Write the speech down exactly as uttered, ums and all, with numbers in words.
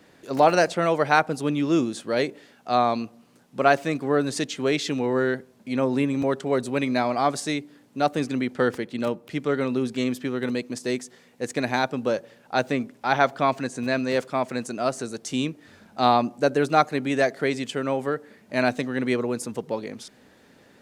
A lot of that turnover happens when you lose, right? Um, but I think we're in the situation where we're, you know, leaning more towards winning now. And obviously, nothing's going to be perfect. You know, people are going to lose games. People are going to make mistakes. It's going to happen. But I think I have confidence in them. They have confidence in us as a team, um, that there's not going to be that crazy turnover. And I think we're going to be able to win some football games.